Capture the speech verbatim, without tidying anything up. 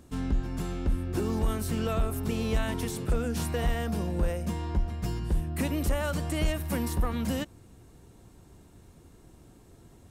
The ones who loved me, I just pushed them away. Couldn't tell the difference from the